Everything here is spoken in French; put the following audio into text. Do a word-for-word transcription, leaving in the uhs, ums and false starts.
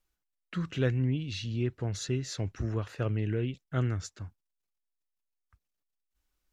Toute la nuit j'y ai pensé sans pouvoir fermer l'œil un instant.